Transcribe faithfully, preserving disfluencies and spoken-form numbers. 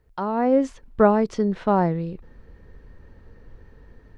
Eyes bright and fiery.